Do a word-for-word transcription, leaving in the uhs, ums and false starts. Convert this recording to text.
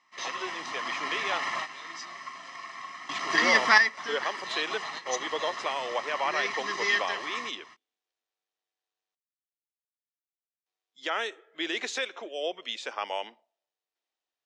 Anledning til at missionere. Vi skulle høre ham fortælle, og vi var godt klar over, at her var der et punkt, hvor vi var uenige. Jeg ville ikke selv kunne overbevise ham om,